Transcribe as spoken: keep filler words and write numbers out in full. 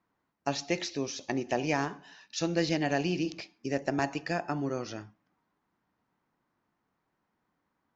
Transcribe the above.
Els textos, en italià, són de gènere líric i de temàtica amorosa.